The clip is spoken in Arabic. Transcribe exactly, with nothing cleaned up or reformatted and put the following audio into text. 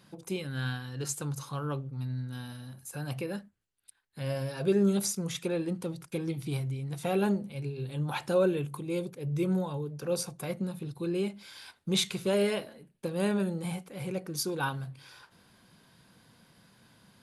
خطيبتي انا لسه متخرج من آه، سنه كده. آه، قابلني نفس المشكله اللي انت بتتكلم فيها دي، ان فعلا ال- المحتوى اللي الكليه بتقدمه او الدراسه بتاعتنا في الكليه مش كفايه تماما ان هي تأهلك لسوق العمل.